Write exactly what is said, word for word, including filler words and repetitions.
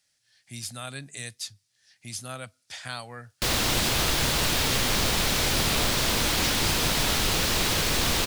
He's not an it. He's not a power.